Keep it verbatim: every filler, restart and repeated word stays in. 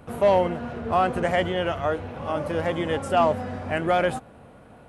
phone onto the head unit or onto the head unit itself and route it